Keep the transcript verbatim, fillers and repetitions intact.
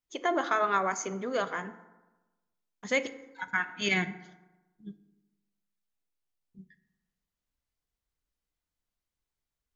kita bakal ngawasin juga kan. Maksudnya kita akan, iya.